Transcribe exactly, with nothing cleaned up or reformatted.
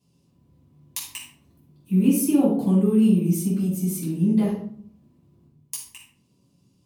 Ìrísí ọ̀kan lórí ìrísí bíi ti sìlíńdà.